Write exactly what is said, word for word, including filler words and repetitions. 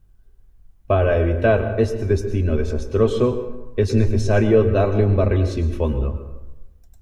Para evitar este destino desastroso, es necesario darle un barril sin fondo.